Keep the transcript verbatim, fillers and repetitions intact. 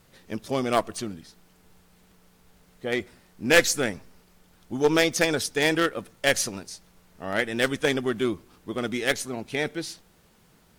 employment opportunities. Okay, next thing, we will maintain a standard of excellence, all right, in everything that we do. We're going to be excellent on campus.